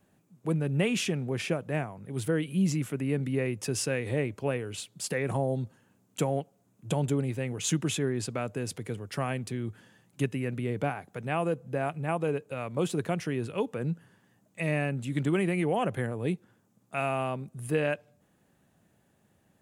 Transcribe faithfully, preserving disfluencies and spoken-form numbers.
when the nation was shut down, it was very easy for the N B A to say, hey, players, stay at home. Don't don't do anything. We're super serious about this because we're trying to get the N B A back. But now that, that now that uh, most of the country is open and you can do anything you want, apparently, um, that